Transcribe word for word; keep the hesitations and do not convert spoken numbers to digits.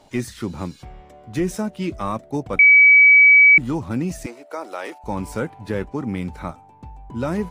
इस शुभम जैसा कि आपको पता, यो हनी सिंह का लाइव कॉन्सर्ट जयपुर में था। लाइव